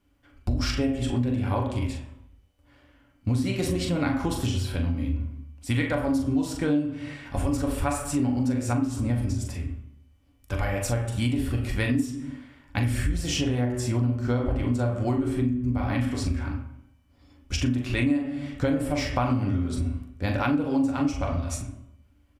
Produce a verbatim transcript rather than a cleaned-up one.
buchstäblich unter die Haut geht. Musik ist nicht nur ein akustisches Phänomen. Sie wirkt auf unsere Muskeln, auf unsere Faszien und unser gesamtes Nervensystem. Dabei erzeugt jede Frequenz eine physische Reaktion im Körper, die unser Wohlbefinden beeinflussen kann. Bestimmte Klänge können Verspannungen lösen, während andere uns anspannen lassen.